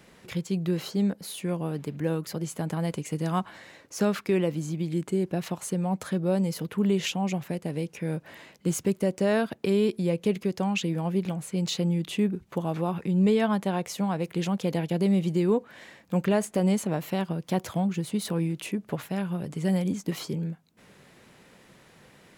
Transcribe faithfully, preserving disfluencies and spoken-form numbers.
critiques de films sur euh, des blogs, sur des sites internet, et cetera. Sauf que la visibilité n'est pas forcément très bonne et surtout l'échange en fait avec euh, les spectateurs. Et il y a quelques temps, j'ai eu envie de lancer une chaîne YouTube pour avoir une meilleure interaction avec les gens qui allaient regarder mes vidéos. Donc là, cette année, ça va faire quatre ans que je suis sur YouTube pour faire euh, des analyses de films.